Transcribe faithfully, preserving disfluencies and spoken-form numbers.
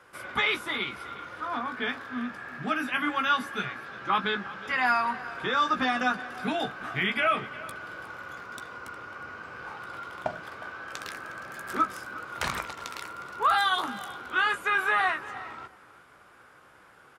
Species! Oh, okay. Mm-hmm. What does everyone else think? Drop him. Ditto. Kill the panda. Cool. Here you go. Oops. Well, this is it!